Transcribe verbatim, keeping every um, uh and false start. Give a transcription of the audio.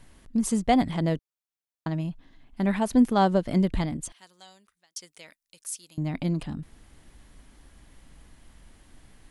Missus Bennet had no autonomy, and her husband's love of independence had alone prevented their exceeding their income.